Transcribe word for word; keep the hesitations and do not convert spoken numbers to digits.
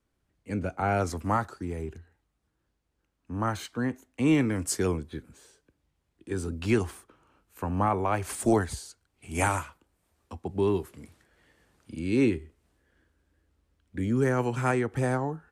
in the eyes of my Creator. My strength and intelligence is a gift from my life force, Yah, up above me. Yeah. Do you have a higher power?